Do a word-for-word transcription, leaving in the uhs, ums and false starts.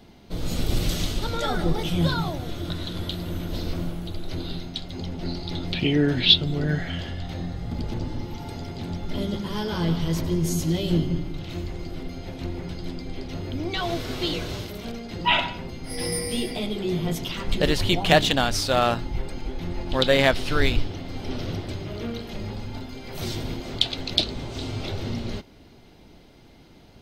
Come on, let's go. Here somewhere. An ally has been slain. No fear. The enemy has captured. They just keep one. catching us, uh, where they have three.